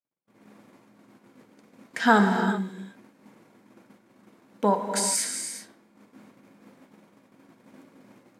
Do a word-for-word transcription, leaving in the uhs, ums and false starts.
Come, box.